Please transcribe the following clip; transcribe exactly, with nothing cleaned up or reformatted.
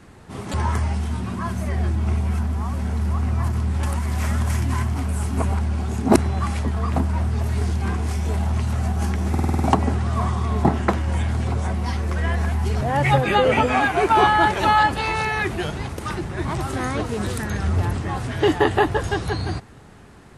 That's nice.